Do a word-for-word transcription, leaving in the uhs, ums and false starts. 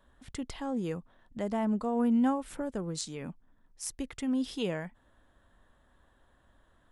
to tell you that I am going no further with you. Speak to me here."